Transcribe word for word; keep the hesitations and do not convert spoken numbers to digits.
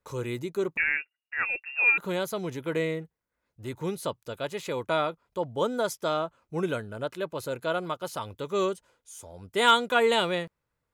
खरेदी करपाक खंय आसा म्हजेकडेन? देखून सप्तकाच्या शेवटाक तो बंद आसता म्हूण लंडनांतल्या पसरकारान म्हाका सांगतकच सोमतें आंग काडलें हांवें.